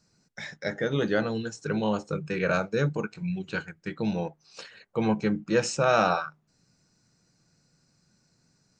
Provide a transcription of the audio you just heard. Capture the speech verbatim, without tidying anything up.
Acá lo llevan a un extremo bastante grande porque mucha gente como, como que empieza